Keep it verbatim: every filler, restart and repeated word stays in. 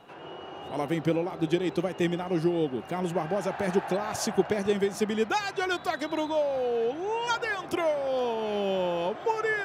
Ela vem pelo lado direito, vai terminar o jogo. Carlos Barbosa perde o clássico, perde a invencibilidade. Olha o toque pro gol, lá dentro. Murilo.